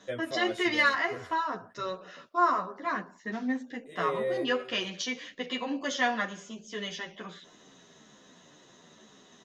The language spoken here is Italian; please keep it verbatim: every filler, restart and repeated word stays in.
È La gente facile. via, è fatto. Wow, grazie, non mi aspettavo. Quindi, ok, E nel ce- perché comunque c'è una distinzione centro